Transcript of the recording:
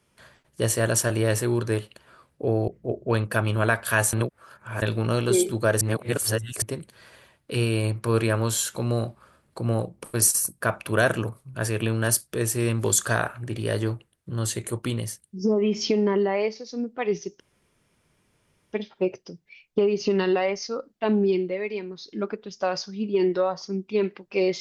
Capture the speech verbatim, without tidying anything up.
ya sea a la salida de ese burdel o, o- o en camino a la casa, ¿no? A alguno de los Sí, lugares que existen, eh, podríamos como, como pues capturarlo, hacerle una especie de emboscada, diría yo. No sé qué opines. y adicional a eso, eso me parece perfecto. Y adicional a eso, también deberíamos, lo que tú estabas sugiriendo hace un tiempo, que es